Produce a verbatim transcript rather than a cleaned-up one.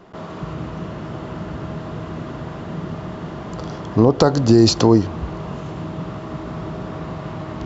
ну так действуй